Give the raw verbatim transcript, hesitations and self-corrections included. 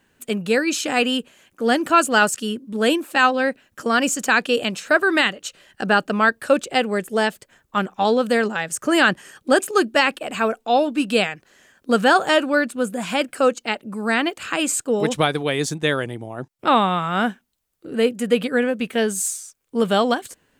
and Gary Scheide, Glenn Kozlowski, Blaine Fowler, Kalani Sitake, and Trevor Maddich about the mark Coach Edwards left on all of their lives. Cleon, let's look back at how it all began. LaVell Edwards was the head coach at Granite High School. Which, by the way, isn't there anymore. Aw. They, did they get rid of it because LaVell left?